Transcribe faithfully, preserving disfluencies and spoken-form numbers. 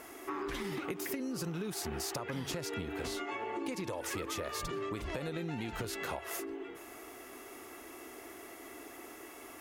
It thins and loosens stubborn chest mucus. Get it off your chest with Benylin Mucus Cough.